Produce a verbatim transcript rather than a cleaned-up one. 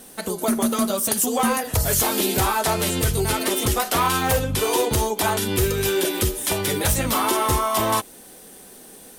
Tu cuerpo todo sensual, esa mirada me despierta una atracción fatal, provocante, que me hace mal.